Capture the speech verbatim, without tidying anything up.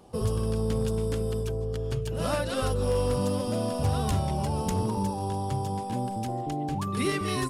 lọ́jọ́ kan bí mi